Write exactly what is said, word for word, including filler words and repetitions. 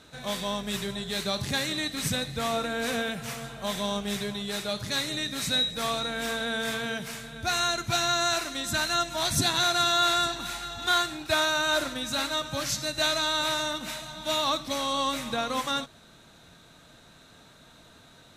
آقا میدونی یه داد خیلی دوست داره، آقا میدونی یه داد خیلی دوست داره. بر بر میزنم واسه حرم، من در میزنم پشت درم، وا کن در و من